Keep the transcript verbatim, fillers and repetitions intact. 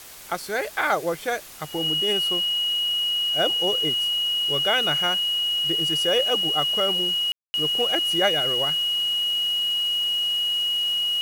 Asoɛe a wɔhwɛ apɔmuden so M O H wɔ Ghana ha de nhyehyɛe agu akwan mu reko atia yarewa.